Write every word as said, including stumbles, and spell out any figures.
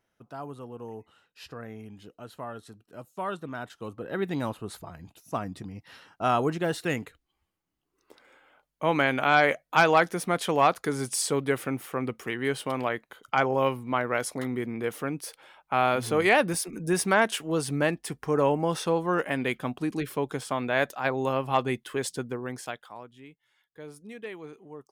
But that was a little strange as far as as far as the match goes. But everything else was fine, fine to me. Uh, what'd you guys think? Oh man, I I like this match a lot because it's so different from the previous one. Like I love my wrestling being different. Uh, mm-hmm. So yeah, this this match was meant to put Omos over, and they completely focused on that. I love how they twisted the ring psychology because New Day was, were